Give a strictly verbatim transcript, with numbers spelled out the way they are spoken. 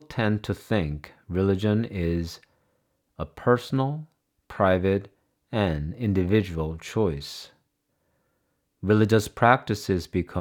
tend to think religion is a personal, private, and individual choice. Religious practices become